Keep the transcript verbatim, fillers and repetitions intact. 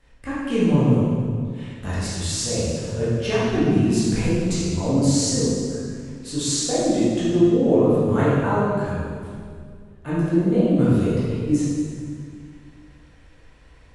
kakemono. That is to say, a Japanese painting on silk, suspended to the wall of my alcove. And the name of it is